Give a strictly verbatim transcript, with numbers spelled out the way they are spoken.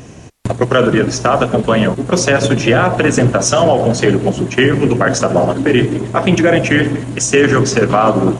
A Procuradoria do Estado acompanha o processo de apresentação ao Conselho Consultivo do Parque Estadual Mato Peri, a fim de garantir que seja observado